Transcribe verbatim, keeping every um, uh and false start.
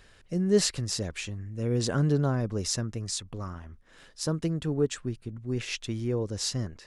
In this conception there is undeniably something sublime, something to which we could wish to yield assent.